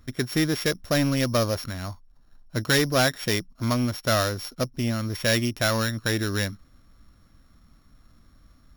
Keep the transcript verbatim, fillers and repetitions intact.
We could see the ship plainly above us now, a grey-black shape among the stars up beyond the shaggy towering crater rim.